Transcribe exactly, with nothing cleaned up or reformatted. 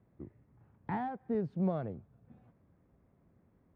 at this money.